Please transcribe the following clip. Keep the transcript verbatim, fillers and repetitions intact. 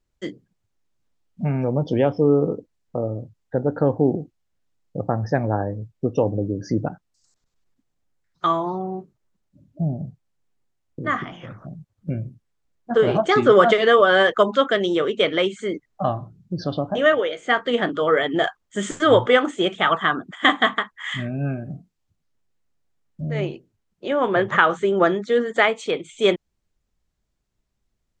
嗯，我们主要是呃跟着客户的方向来制作我们的游戏吧。哦，嗯，对，那还好。基本上，嗯，那很对，好奇，这样子我那觉得我的工作跟你有一点类似，啊，你说说看。因为我也是要对很多人的，只是我不嗯用协调他们。嗯嗯对，因为我们嗯跑新闻就是在前线，